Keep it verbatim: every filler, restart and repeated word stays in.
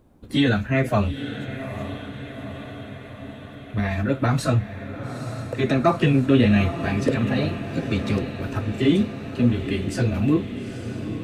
chia làm hai phần và rất bám sân. Khi tăng tốc trên đôi giày này, bạn sẽ cảm thấy ít bị trượt và thậm chí trong điều kiện sân ẩm ướt